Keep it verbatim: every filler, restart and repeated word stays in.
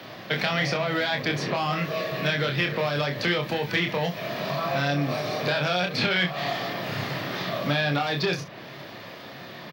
Coming, so I reacted, spun, and then I got hit by like three or four people, and that hurt too. Man, I just